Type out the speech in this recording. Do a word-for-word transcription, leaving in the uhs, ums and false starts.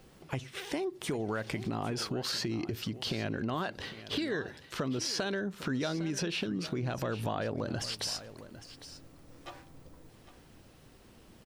I think you'll recognize. We'll see if you can or not. Here, from the Center for Young Musicians, we have our violinists.